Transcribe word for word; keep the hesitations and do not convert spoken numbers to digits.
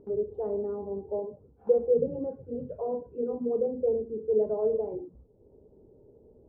China, Hong Kong, they're sailing in a fleet of, you know, more than ten people at all times.